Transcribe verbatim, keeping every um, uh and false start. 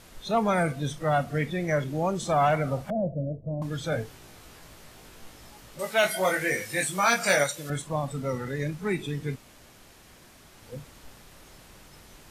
Someone has described preaching as one side of a passionate conversation. Well, that's what it is. It's my task and responsibility in preaching to